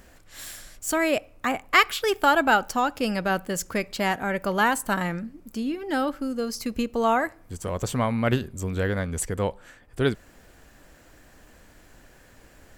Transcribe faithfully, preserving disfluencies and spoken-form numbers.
Sorry, I actually thought about talking about this quick chat article last time. Do you know who those two people are? 実は私もあんまり存じ上げないんですけど、とりあえず